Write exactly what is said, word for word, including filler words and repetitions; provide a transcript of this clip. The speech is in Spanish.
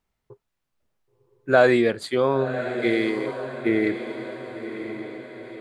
la diversión, que, que